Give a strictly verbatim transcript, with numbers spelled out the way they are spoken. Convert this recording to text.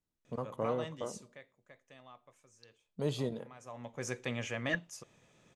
Pa- Ok, Para além ok. disso, o que é, que o que é que tem lá para fazer? Al- Imagina, Mais alguma coisa que tenhas em mente?